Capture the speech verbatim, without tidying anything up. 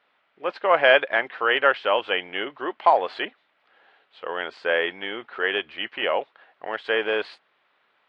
let's go ahead and create ourselves a new group policy. So we're going to say new, create a G P O, and we're going to say this